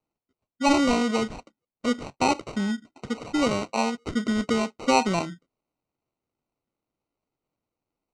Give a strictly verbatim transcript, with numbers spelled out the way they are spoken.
Riley was expecting to hear it to be their problem.